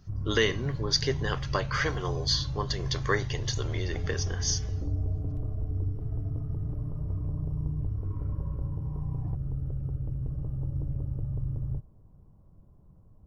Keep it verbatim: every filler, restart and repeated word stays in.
Lynn was kidnapped by criminals wanting to break into the music business.